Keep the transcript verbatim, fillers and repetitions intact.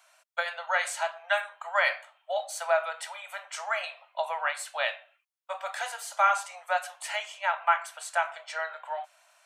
but in the race had no grip whatsoever to even dream of a race win. But because of Sebastian Vettel taking out Max Verstappen during the Grand Prix,